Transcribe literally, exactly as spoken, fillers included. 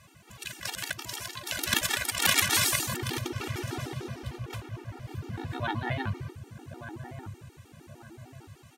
Các bạn thấy không?